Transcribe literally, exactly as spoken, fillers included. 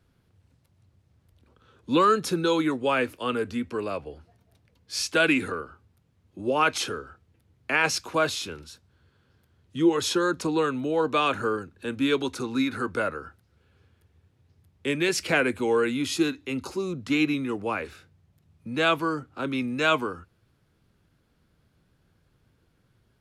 Learn to know your wife on a deeper level. Study her. Watch her. Ask questions. You are sure to learn more about her and be able to lead her better. In this category, you should include dating your wife. Never, I mean never,